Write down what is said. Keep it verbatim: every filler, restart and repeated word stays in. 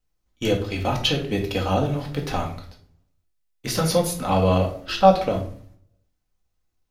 Ihr Privatjet wird gerade noch betankt. Ist ansonsten aber startklar.